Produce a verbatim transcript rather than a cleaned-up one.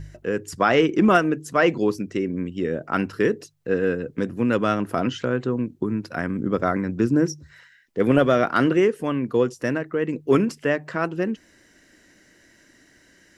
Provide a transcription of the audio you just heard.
äh, zwei, immer mit zwei großen Themen hier antritt, äh, mit wunderbaren Veranstaltungen und einem überragenden Business. Der wunderbare André von Gold Standard Grading und der Card Venture.